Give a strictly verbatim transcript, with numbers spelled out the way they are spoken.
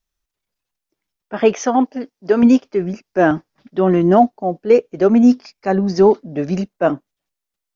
Par exemple, Dominique de Villepin, dont le nom complet est Dominique Caluzo de Villepin.